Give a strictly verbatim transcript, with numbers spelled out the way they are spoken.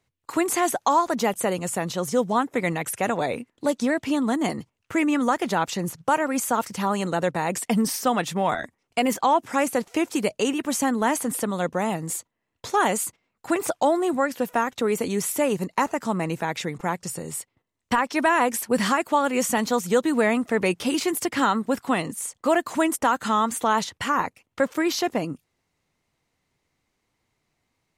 Quince has all the jet-setting essentials you'll want for your next getaway, like European linen, premium luggage options, buttery soft Italian leather bags, and so much more. And is all priced at fifty to eighty percent less than similar brands. Plus, Quince only works with factories that use safe and ethical manufacturing practices. Pack your bags with high-quality essentials you'll be wearing for vacations to come with Quince. Go to quince.com slash pack for free shipping.